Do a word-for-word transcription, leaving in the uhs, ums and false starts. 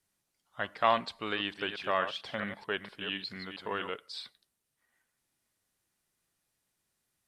I can't believe they charge ten quid for using the toilets.